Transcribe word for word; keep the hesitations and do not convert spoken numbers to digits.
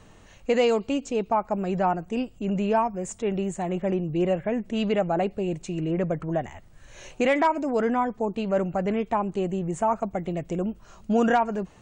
இதையொட்டி சேப்பாக்கம் மைதானத்தில் India west Indies அணிகளின் வீரர்கள் தீவிர வலைப்பயிற்சியில் ஈடுபட்டுள்ளனர். இரண்டாவது ஒருநாள் போட்டி வரும் பதினெட்டாம் தேதி விசாகப்பட்டினத்திலும், மூன்றாவது